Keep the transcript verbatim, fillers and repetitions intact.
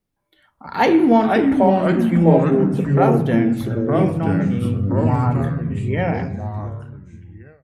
I want I to talk want with to you talk about with the you about president's the new president's nominee, Mark new Ryan.